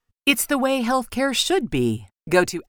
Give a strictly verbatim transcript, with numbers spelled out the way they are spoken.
It's the way healthcare should be. Go to